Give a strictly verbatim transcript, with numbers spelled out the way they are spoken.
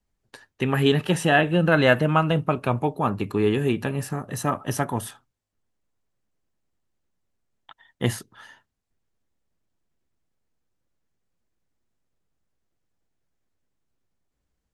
¿Te imaginas que sea que en realidad te manden para el campo cuántico y ellos editan esa, esa, esa cosa? Es,